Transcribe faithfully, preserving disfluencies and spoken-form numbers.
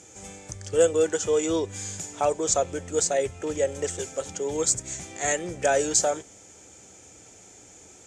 Today I'm going to show you how to submit your site to N S Web Stores and drive some